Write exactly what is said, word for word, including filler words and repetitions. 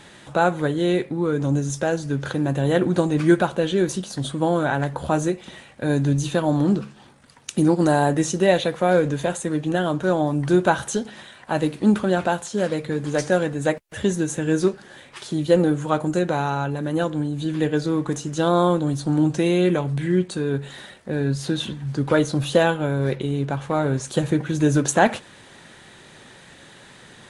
Pas, vous voyez, ou euh, dans des espaces de prêt de matériel, ou dans des lieux partagés aussi qui sont souvent euh, à la croisée euh, de différents mondes. Et donc on a décidé à chaque fois euh, de faire ces webinaires un peu en deux parties, avec une première partie avec euh, des acteurs et des actrices de ces réseaux qui viennent vous raconter bah, la manière dont ils vivent les réseaux au quotidien, dont ils sont montés, leurs buts, euh, euh, ce de quoi ils sont fiers euh, et parfois euh, ce qui a fait plus des obstacles.